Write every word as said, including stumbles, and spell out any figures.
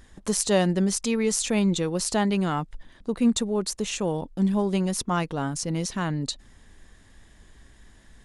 At the stern, the mysterious stranger was standing up, looking towards the shore and holding a spyglass in his hand.